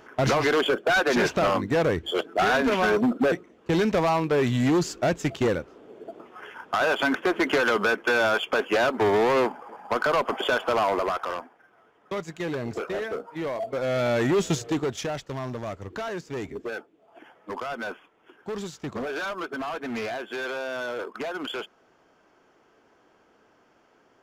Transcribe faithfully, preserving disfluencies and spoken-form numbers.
Gal geriau šeštadienis. Šeštadienį, gerai. Šeštadienį. Kelintą valandą jūs atsikėlėt? A, aš anksti atsikėliau, bet aš pas ją buvau vakaro, apie šeštą valandą vakaro. Tu atsikėlė anksti, jo, jūs susitikot šeštą valandą vakaro. Ką jūs veikėt? Nu ką mes? Kur susitikot? Važiavom, nusimaudėm į ežerą, gerim šeštą.